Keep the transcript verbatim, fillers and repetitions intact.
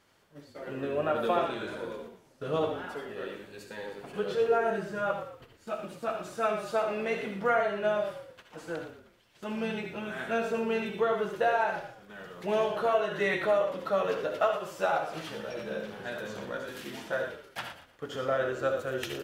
And then when I find the whole, yeah, you can just stand some put your lighters up, something, something, something, something, make it bright enough. I said, so many, uh, so many brothers died. We don't call it dead, call, we call it the other side, some shit like that. I had that some recipes type. Put your lighters up, type shit.